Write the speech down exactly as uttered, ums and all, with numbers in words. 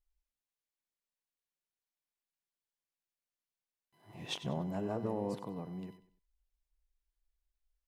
Estou al lado con dormir.